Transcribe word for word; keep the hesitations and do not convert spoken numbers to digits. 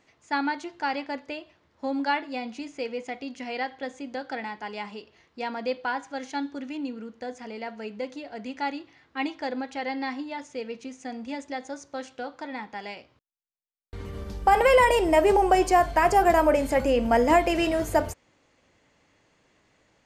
सामाजिक कार्यकर्ते, होमगार्ड यांची सेवेसाठी जाहिरात प्रसिद्ध करण्यात आली आहे. यामध्ये पाच वर्षांपूर्वी निवृत्त झालेल्या वैद्यकीय अधिकारी आणि कर्मचाऱ्यांनाही या सेवेची संधी असल्याचं स्पष्ट करण्यात आलंय. पनवेल आणि नवी मुंबईच्या ताज्या घडामोडींसाठी मल्हार टीव्ही न्यूज सबस्क्राइब